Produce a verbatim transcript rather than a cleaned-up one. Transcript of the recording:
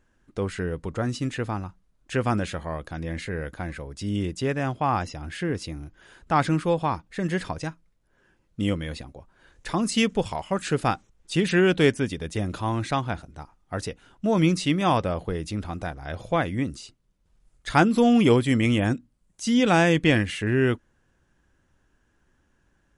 都是不专心吃饭了。吃饭的时候看电视、看手机、接电话、想事情、大声说话，甚至吵架。你有没有想过，长期不好好吃饭，其实对自己的健康伤害很大，而且莫名其妙的会经常带来坏运气。禅宗有句名言：饥来便食。